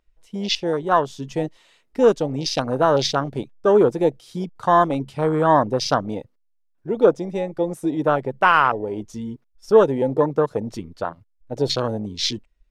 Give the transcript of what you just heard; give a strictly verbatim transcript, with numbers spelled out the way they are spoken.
T 恤、钥匙圈，各种你想得到的商品都有这个 keep calm and carry on 在上面。如果今天公司遇到一个大危机，所有的员工都很紧张，那这时候呢，你是